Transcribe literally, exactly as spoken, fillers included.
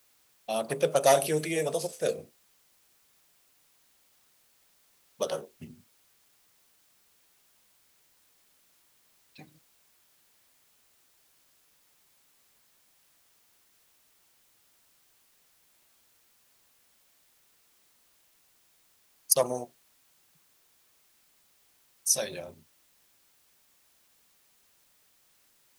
आ, कितने प्रकार की होती है बता सकते हो? बताओ। समूह। सही जवाब।